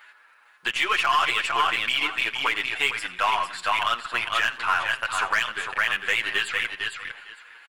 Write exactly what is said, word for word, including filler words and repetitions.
The Jewish audience would have immediately equated pigs and dogs to the unclean Gentiles that surrounded and invaded Israel.